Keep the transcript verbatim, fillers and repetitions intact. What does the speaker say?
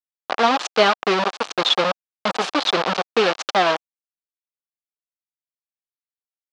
Last doubt beyond suspicion, and suspicion interferes terror.